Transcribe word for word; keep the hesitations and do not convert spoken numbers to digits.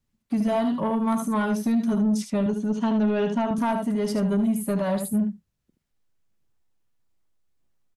Güzel o masmavi suyun tadını çıkarırsın. Sen de böyle tam tatil yaşadığını hissedersin.